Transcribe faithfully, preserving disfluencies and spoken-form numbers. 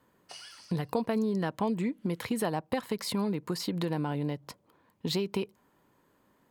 La compagnie La Pendue maîtrise à la perfection les possibles de la marionnette. J'ai été